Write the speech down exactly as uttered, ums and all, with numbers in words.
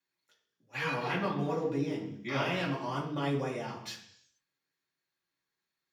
Wow, I'm a mortal being. I Yeah. am on my way out.